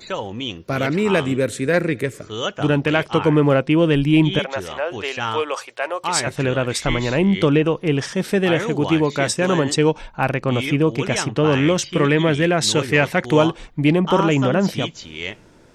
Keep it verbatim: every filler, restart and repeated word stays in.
Para mí la diversidad es riqueza. Durante el acto conmemorativo del Día Internacional del Pueblo Gitano que se ha celebrado esta mañana en Toledo, el jefe del Ejecutivo castellano-manchego ha reconocido que casi todos los problemas de la sociedad actual vienen por la ignorancia.